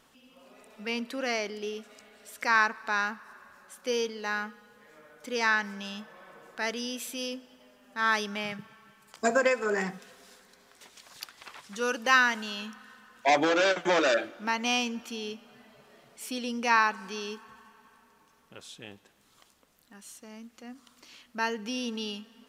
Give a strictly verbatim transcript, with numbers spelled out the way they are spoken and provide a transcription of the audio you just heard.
Venturelli, Scarpa, Stella, Trianni, Parisi, Aime. Favorevole. Giordani. Favorevole. Manenti, Silingardi. Assente. Assente. Baldini.